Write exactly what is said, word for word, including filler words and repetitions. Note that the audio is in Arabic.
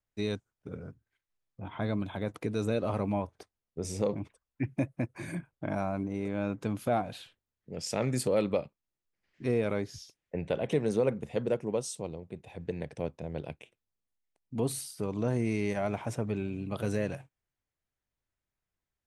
ديت حاجة من الحاجات كده زي الأهرامات. بالظبط. يعني ما تنفعش. بس عندي سؤال بقى. ايه يا ريس؟ انت الاكل بالنسبه لك بتحب تاكله بس، ولا ممكن تحب انك تقعد تعمل اكل؟ بص والله، على حسب الغزالة.